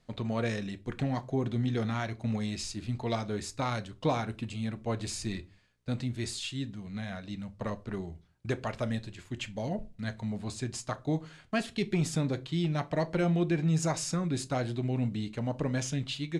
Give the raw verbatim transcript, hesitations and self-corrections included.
Ponto Morelli, porque um acordo milionário como esse, vinculado ao estádio, claro que o dinheiro pode ser tanto investido, né, ali no próprio departamento de futebol, né, como você destacou, mas fiquei pensando aqui na própria modernização do estádio do Morumbi, que é uma promessa antiga